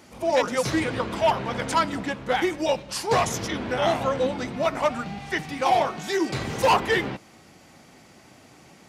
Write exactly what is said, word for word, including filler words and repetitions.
And he'll be in your car by the time you get back. He won't trust you now. Over only one hundred fifty dollars, you fucking...